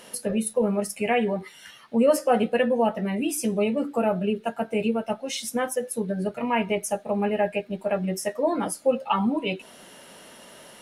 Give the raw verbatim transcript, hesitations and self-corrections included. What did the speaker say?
військовий морський район. У його складі перебуватиме вісім бойових кораблів та катерів, а також шістнадцять суден. Зокрема, йдеться про малі ракетні кораблі «Циклон», «Аскольд», «Амур», які